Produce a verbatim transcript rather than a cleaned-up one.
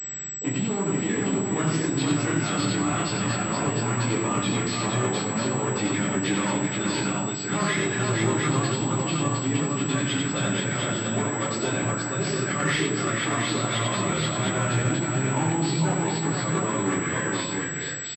If you want to be able to less than two hundred thousand miles an hour, warranty of objects, no warranty coverage at all, because Car-Shape has a more comfortable protection plan that covers more parts than ever. This is Car-Shape slash slash slash almost always for covered auto repairs.